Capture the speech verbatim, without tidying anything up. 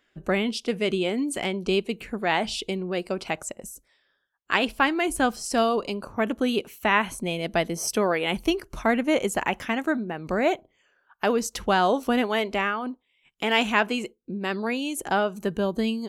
Branch Davidians and David Koresh in Waco, Texas. I find myself so incredibly fascinated by this story, and I think part of it is that I kind of remember it. I was twelve when it went down, and I have these memories of the building